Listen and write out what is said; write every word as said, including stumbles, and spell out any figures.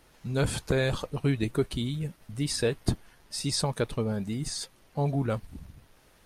neuf TER rue des Coquilles, dix-sept, six cent quatre-vingt-dix, Angoulins